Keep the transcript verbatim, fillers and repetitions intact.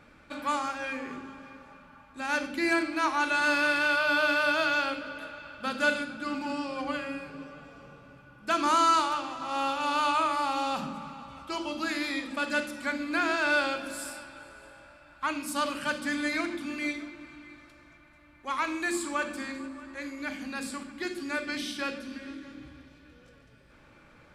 لأبكين عليك بدل الدموع دماه تقضي فدتك النفس عن صرخة اليتم وعن نسوة إن احنا سكتنا بالشتم.